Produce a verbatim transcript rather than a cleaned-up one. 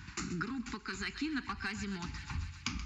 Группа «Казаки» на показе мод.